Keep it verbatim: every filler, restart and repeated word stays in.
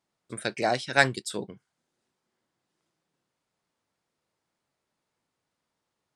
Zum Vergleich herangezogen.